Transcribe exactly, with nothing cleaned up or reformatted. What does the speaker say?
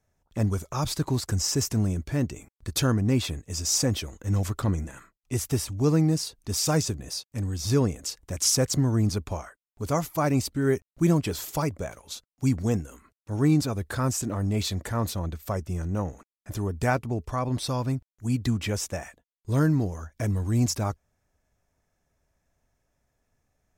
And with obstacles consistently impending, determination is essential in overcoming them. It's this willingness, decisiveness, and resilience that sets Marines apart. With our fighting spirit, we don't just fight battles, we win them. Marines are the constant our nation counts on to fight the unknown. And through adaptable problem solving, we do just that. Learn more at marines dot com.